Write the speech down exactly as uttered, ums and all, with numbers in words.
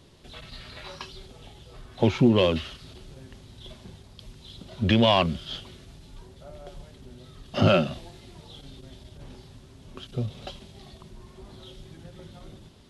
Asuras demands. Uh,